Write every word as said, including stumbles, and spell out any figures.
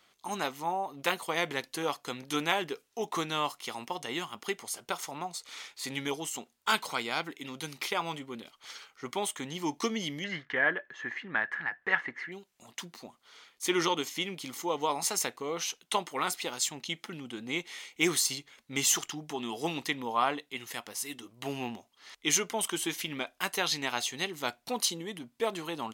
en avant d'incroyables acteurs comme Donald O'Connor, qui remporte d'ailleurs un prix pour sa performance. Ses numéros sont incroyables et nous donnent clairement du bonheur. Je pense que niveau comédie musicale, ce film a atteint la perfection en tout point. C'est le genre de film qu'il faut avoir dans sa sacoche, tant pour l'inspiration qu'il peut nous donner, et aussi, mais surtout pour nous remonter le moral et nous faire passer de bons moments. Et je pense que ce film intergénérationnel va continuer de perdurer dans le